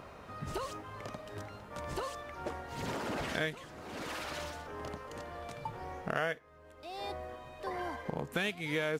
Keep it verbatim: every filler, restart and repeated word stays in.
Hey. Alright. Well, thank you guys.